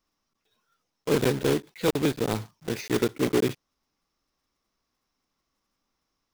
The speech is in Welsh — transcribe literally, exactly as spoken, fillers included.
Oedd e'n dweud celwyddau, felly rydw i'n gweud